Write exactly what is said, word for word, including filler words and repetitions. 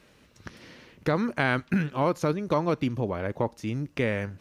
咁誒、呃，我首先講個店鋪為例擴展嘅